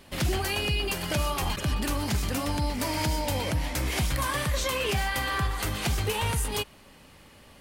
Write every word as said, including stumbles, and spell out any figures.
Мы никто друг другу. Как же я без них?